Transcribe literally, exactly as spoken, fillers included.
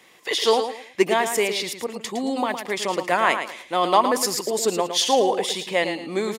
official, the guy says she's putting too much pressure on the guy. Now, Anonymous is also not sure if she can move